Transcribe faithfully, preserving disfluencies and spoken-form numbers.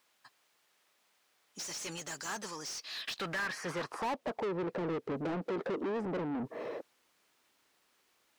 И совсем не догадывалась, что дар созерцать такое великолепие дан только избранным.